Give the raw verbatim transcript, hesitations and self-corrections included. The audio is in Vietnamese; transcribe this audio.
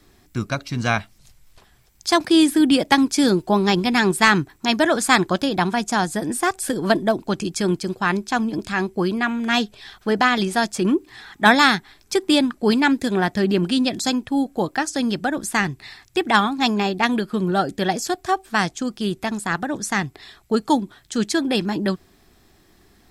từ các chuyên gia. Trong khi dư địa tăng trưởng của ngành ngân hàng giảm, ngành bất động sản có thể đóng vai trò dẫn dắt sự vận động của thị trường chứng khoán trong những tháng cuối năm nay với ba lý do chính. Đó là, trước tiên, cuối năm thường là thời điểm ghi nhận doanh thu của các doanh nghiệp bất động sản. Tiếp đó, ngành này đang được hưởng lợi từ lãi suất thấp và chu kỳ tăng giá bất động sản. Cuối cùng, chủ trương đẩy mạnh đầu